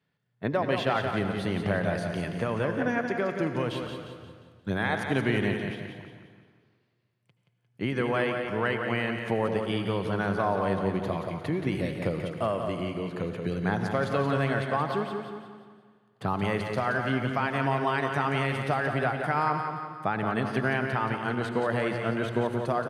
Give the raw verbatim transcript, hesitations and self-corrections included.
And don't be shocked if you end up seeing Paradise again, though they're going to have to go through Bushland. And that's going to be an interesting. Either way, great win for the Eagles. And as always, we'll be talking to the head coach of the Eagles, Coach Billy Mathis. First, though, I want to thank our sponsors. Tommy Hayes Photography. You can find him online at tommy hayes photography dot com. Find him on Instagram, Tommy underscore Hayes underscore photography.